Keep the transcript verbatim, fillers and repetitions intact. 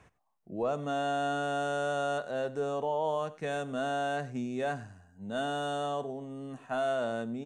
وما أدراك ما هي نار حامية